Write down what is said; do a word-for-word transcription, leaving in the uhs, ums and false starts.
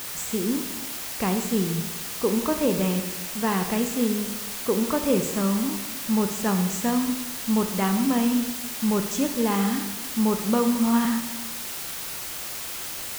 Sĩ, cái gì cũng có thể đẹp và cái gì cũng có thể xấu. Một dòng sông, một đám mây, một chiếc lá, một bông hoa.